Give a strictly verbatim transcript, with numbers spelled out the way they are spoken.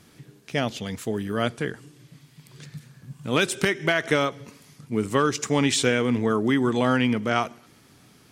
counseling for you right there. Now let's pick back up with verse twenty-seven, where we were learning about